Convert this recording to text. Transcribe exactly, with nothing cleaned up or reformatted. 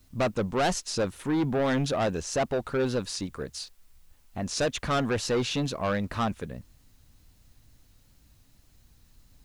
But the breasts of freeborns are the sepulchres of secrets, and such conversations are in confidence.